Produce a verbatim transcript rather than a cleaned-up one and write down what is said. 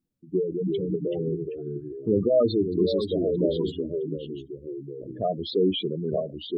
Regardless of this is the whole conversation, I mean, obviously.